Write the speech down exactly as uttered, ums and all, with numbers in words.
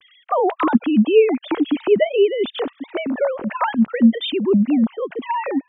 Oh, Auntie dear, can't you see that Ada is just the same girl in cotton print that she would be in silk attire?